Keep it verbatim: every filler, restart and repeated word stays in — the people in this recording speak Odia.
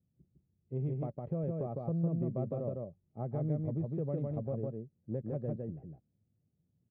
ଏହି ପାଠ୍ୟ ଏକ ଆସନ୍ନ ବିବାଦର ଆଗାମୀ ଭବିଷ୍ୟବାଣୀ ଭାବରେ ଲେଖାଯାଇଥିଲା।